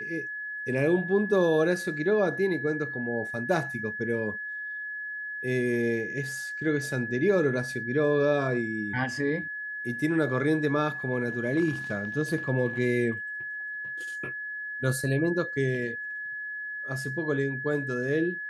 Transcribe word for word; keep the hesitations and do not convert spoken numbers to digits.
Eh, en algún punto Horacio Quiroga tiene cuentos como fantásticos, pero eh, es, creo que es anterior Horacio Quiroga y, Ah, sí. y tiene una corriente más como naturalista. Entonces como que los elementos que hace poco leí un cuento de él